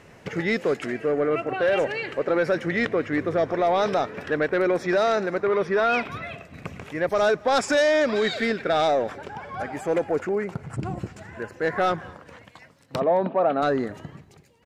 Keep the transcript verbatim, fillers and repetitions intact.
Chuyito, Chuyito devuelve el portero, otra vez al Chuyito, Chuyito se va por la banda, le mete velocidad, le mete velocidad, tiene para el pase, muy filtrado, aquí solo Pochuy, despeja, balón para nadie.